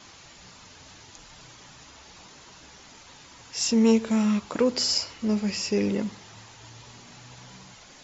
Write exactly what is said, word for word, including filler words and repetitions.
семейка крудс новоселье